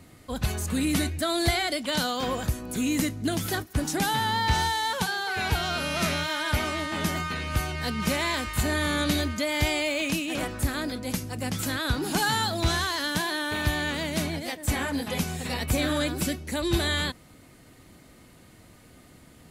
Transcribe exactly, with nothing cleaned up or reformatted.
Squeeze it, don't let it go. Tease it, no self-control. I got time today. I got time today. I got time. Oh, I, I got time today. I, got I can't time. wait to come out.